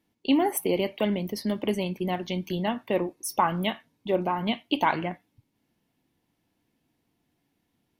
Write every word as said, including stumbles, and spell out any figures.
I monasteri attualmente sono presenti in Argentina, Perù, Spagna, Giordania, Italia.